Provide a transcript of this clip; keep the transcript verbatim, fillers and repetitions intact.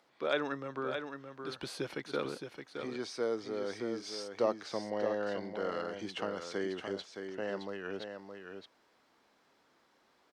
But I don't remember. I don't remember the specifics the of specifics it. Of he just says he uh, just he's says, uh, stuck he's somewhere, stuck and, uh, and he's trying uh, to save his save family his or his family or his.